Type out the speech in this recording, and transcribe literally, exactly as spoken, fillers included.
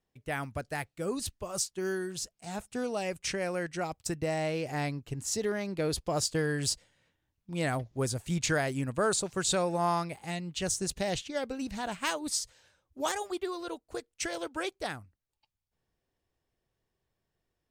down, but that Ghostbusters Afterlife trailer dropped today, and considering Ghostbusters, you know, was a feature at Universal for so long, and just this past year, I believe, had a house, why don't we do a little quick trailer breakdown?